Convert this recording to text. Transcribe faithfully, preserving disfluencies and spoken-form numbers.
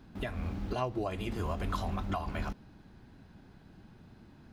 อย่างเหล้าบวยนี่ถือว่าเป็นของหมักดองไหมครับ